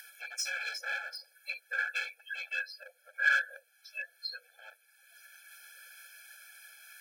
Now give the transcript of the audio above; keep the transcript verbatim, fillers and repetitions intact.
You consider this as a third day between us and America and Civil War.